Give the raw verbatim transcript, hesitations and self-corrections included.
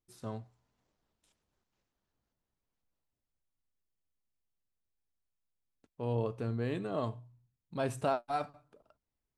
São. Oh, também não. Mas tá.